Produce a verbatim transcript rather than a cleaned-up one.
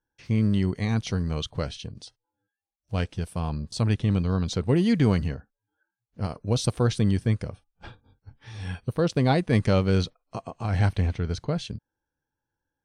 continue answering those questions. Like if um, somebody came in the room and said, "What are you doing here?" Uh, what's the first thing you think of? The first thing I think of is, uh, I have to answer this question.